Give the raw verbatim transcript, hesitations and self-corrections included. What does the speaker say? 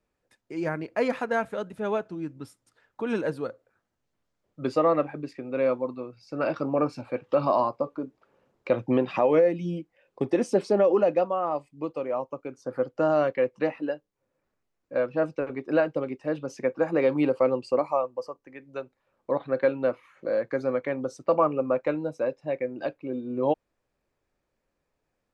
يعني اي حد يعرف يقضي فيها وقت ويتبسط، كل الاذواق. بصراحة أنا بحب اسكندرية برضه، بس أنا آخر مرة سافرتها أعتقد كانت من حوالي، كنت لسه في سنة أولى جامعة في بيطري أعتقد سافرتها، كانت رحلة. آه، مش عارف أنت جيت، لا أنت ما جيتهاش، بس كانت رحلة جميلة فعلا بصراحة، انبسطت جدا. ورحنا أكلنا في آه، كذا مكان، بس طبعا لما أكلنا ساعتها كان الأكل اللي هو